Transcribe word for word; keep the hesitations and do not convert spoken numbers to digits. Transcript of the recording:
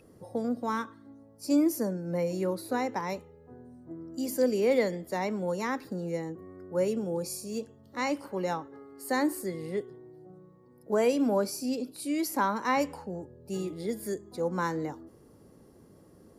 红化，精神没有衰败。以色列人在摩押平原为摩西哀哭了三十日，为摩西沮丧哀哭的日子就满了。